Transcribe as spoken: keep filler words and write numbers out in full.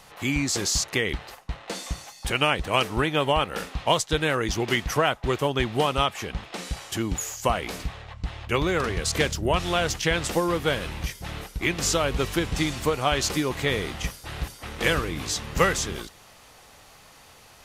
He's escaped. Tonight on Ring of Honor, Austin Aries will be trapped with only one option: to fight. Delirious gets one last chance for revenge. Inside the fifteen foot high steel cage, Aries versus